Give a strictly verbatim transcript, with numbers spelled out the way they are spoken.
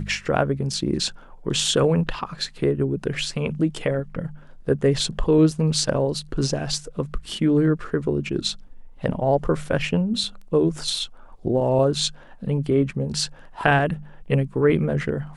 extravagancies were so intoxicated with their saintly character that they supposed themselves possessed of peculiar privileges, and all professions, oaths, laws, and engagements had, in a great measure,